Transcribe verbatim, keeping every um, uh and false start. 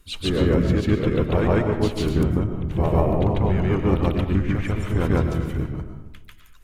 Realisierte Datei-Kurzfilme und war Autor mehrerer Drehbücher für Fernsehfilme.